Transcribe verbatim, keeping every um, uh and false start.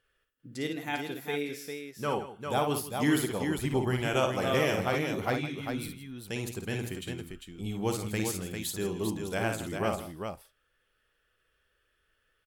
didn't have didn't to face. face no, no, that was that years was ago. Years people ago. bring that up. Like, damn, how you how you how you use things to benefit you? Benefit you. And you wasn't facing it. You still lose. That has to be rough.